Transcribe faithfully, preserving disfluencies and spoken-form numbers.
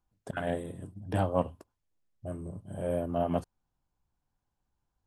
يعني ليها غرض. ما ما ما